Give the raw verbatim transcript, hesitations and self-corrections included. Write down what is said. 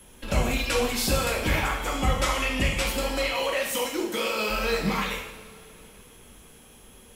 No, he know he should. Now I come around and niggas know me, oh, that's so you good. Molly.